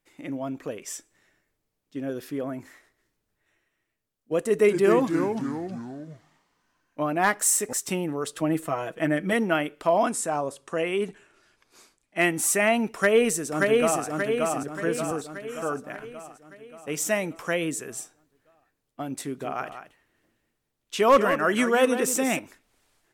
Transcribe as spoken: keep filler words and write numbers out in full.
in one place. Do you know the feeling? What did they, did do? they do? Well, in Acts sixteen, verse twenty-five, and at midnight, Paul and Silas prayed and sang praises unto praises God. Unto God. And the prisoners heard them. They sang praises unto God. Children, are you ready to sing?